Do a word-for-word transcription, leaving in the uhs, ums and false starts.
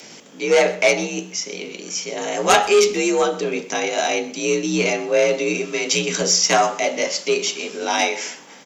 Do you have any savings? Yeah. At what age do you want to retire ideally, and where do you imagine yourself at that stage in life?